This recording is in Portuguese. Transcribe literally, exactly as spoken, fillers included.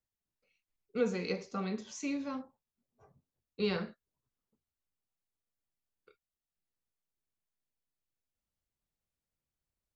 Mas é, é totalmente possível. Yeah.